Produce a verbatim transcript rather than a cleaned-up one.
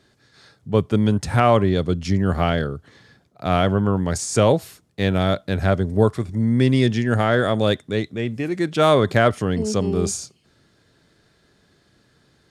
but the mentality of a junior hire. Uh, I remember myself and I, and having worked with many a junior hire, I'm like, they, they did a good job of capturing mm-hmm. some of this.